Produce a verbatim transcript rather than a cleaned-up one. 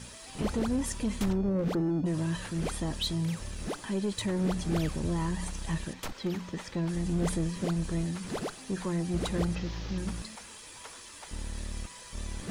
At the risk of needing a breather rough reception, I determined to make a last effort to discover Missus Van Brandt before I returned to the boat.